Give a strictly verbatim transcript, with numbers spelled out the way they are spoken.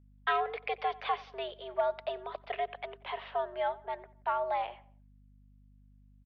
Awn gyda Tasni i weld ei modryb yn perfformio mewn ballet.